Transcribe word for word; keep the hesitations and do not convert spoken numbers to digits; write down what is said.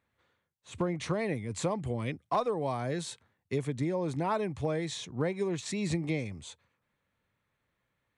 spring training at some point. Otherwise, if a deal is not in place, regular season games.